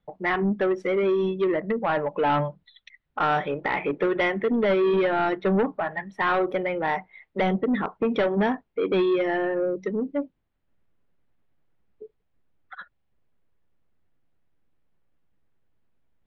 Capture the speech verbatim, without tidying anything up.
Một năm tôi sẽ đi du lịch nước ngoài một lần. Ờ, hiện tại thì tôi đang tính đi ờ, Trung Quốc vào năm sau, cho nên là đang tính học tiếng Trung đó để đi ờ, Trung Quốc đấy.